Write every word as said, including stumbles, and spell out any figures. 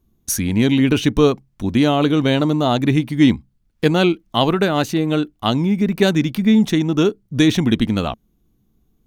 Senior leadership പുതിയ ആളുകൾ വേണമെന്ന് ആഗ്രഹിക്കുകയും എന്നാൽ അവരുടെ ആശയങ്ങൾ അംഗീകരിക്കാതിരിക്കുകയും ചെയ്യുന്നത് ദേഷ്യം പിടിപ്പിക്കുന്നതാ.